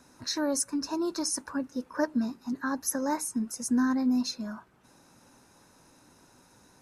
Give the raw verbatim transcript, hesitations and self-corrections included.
Manufacturers continue to support the equipment and obsolescence is not an issue.